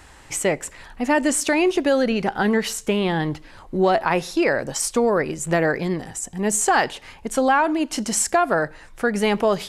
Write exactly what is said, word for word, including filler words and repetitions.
Six, I've had this strange ability to understand what I hear, the stories that are in this. And as such, it's allowed me to discover, for example,